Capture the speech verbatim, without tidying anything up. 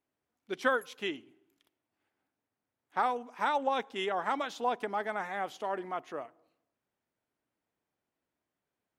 The church key. How, how lucky or how much luck am I going to have starting my truck?